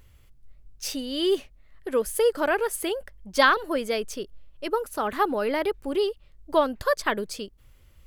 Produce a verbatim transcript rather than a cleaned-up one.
ଛିଃ, ରୋଷେଇ ଘରର ସିଙ୍କ୍ ଜାମ୍ ହୋଇଯାଇଛି, ଏବଂ ସଢ଼ା ମଇଳାରେ ପୂରି ଗନ୍ଧ ଛାଡ଼ୁଛି।